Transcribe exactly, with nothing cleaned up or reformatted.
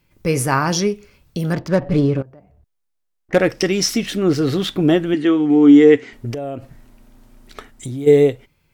pejzaži i mrtve prirode. Karakteristično za Zuzku Medvedovu je da je